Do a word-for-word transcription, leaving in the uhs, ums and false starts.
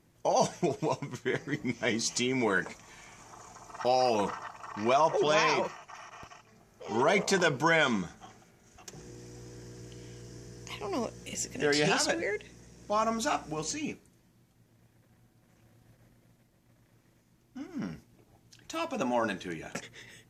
Oh, well, very nice teamwork. Oh, well played. Oh, wow. Right to the brim. I don't know. Is it going to taste weird? Bottoms up. We'll see. Hmm. Top of the morning to you.